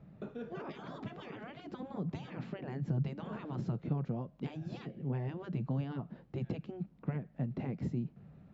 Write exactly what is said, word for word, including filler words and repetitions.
Yeah, a lot of people really don't know. They are freelancer. They don't have a secure job. And yet, wherever they're going out, they're taking Grab and taxi.